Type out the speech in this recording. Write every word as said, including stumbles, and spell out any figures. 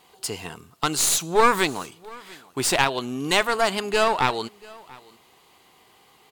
to him. Unswervingly. We say, I will never let him go. I will